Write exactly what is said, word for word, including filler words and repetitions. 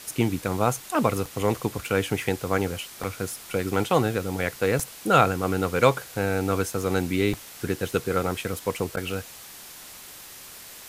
Wszystkim witam Was, a bardzo w porządku po wczorajszym świętowaniu, wiesz, trochę jest człowiek zmęczony, wiadomo jak to jest, no ale mamy nowy rok, e, nowy sezon N B A, który też dopiero nam się rozpoczął, także